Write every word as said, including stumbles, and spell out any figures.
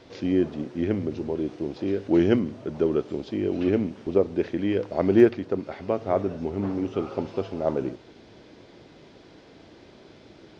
سيادي يهم الجمهورية التونسية ويهم الدولة التونسية ويهم وزارة الداخلية. العمليات اللي تم إحباطها عدد مهم يوصل ل خمسة عشر عملية.